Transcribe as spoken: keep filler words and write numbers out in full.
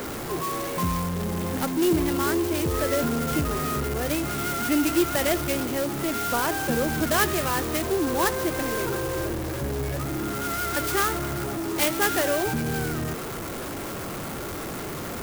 अपनी मेहमान से इस कदर दुखी मत हो। अरे जिंदगी तरस गई है, उससे बात करो, खुदा के वास्ते तुम मौत से पहले मत। अच्छा ऐसा करो,